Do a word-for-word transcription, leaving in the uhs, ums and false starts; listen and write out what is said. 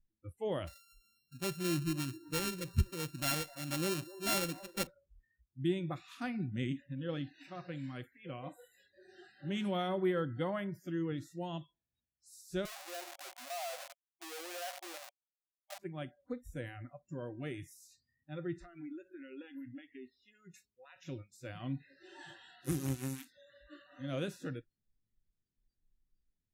before us. Unfortunately, he was very meticulous about it, and the little slow that kept being behind me and nearly chopping my feet off. Meanwhile, we are going through a swamp so dense with mud, we're actually something like quicksand up to our waists, and every time we lifted our leg, we'd make a huge flatulent sound. You know, this sort of